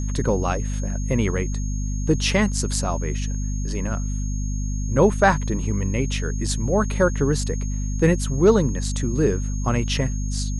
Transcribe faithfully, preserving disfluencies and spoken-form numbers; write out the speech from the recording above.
practical life, at any rate, the chance of salvation is enough. No fact in human nature is more characteristic than its willingness to live on a chance.